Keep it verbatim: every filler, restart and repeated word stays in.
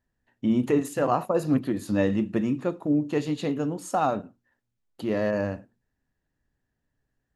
E Interestelar faz muito isso, né? Ele brinca com o que a gente ainda não sabe, que é